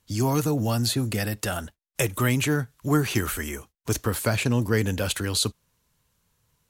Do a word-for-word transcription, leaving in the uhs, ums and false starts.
you're the ones who get it done. At Grainger, we're here for you with professional-grade industrial support.